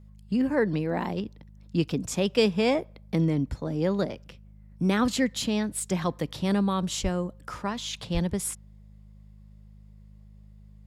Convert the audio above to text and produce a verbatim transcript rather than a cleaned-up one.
You heard me right. You can take a hit and then play a lick. Now's your chance to help the Canna Mom Show crush cannabis